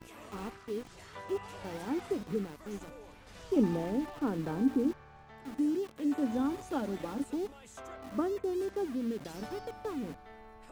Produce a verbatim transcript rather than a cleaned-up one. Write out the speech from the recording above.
आपके इस ख्याल से घुमाता है कि मैं खानदान के ज़ेरे इंतजाम कारोबार को बंद करने का जिम्मेदार हो सकता हूँ।